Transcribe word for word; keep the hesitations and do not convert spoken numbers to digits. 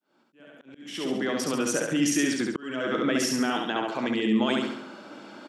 Yeah, and Luke Shaw will be on some of the set pieces with Bruno, but Mason Mount now coming in. Mike,